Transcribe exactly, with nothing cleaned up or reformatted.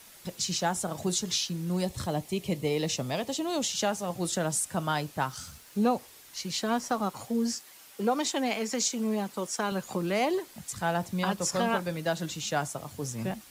שישה עשר אחוז של שינוי התחלתי כדי לשמר את השינוי, או שישה עשר אחוז של הסכמה איתך? לא, שישה עשר אחוז, לא משנה איזה שינוי את רוצה לחולל. את צריכה להטמיע אותו קודם כל במידה של שישה עשר אחוזים. כן.